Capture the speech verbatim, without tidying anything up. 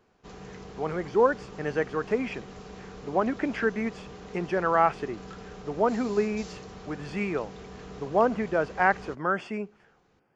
the one who exhorts in his exhortation, the one who contributes in generosity, the one who leads with zeal, the one who does acts of mercy